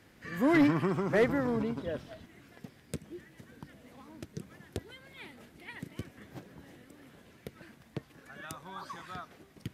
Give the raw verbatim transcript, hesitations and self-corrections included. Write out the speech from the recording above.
Rooney, baby Rooney, yes.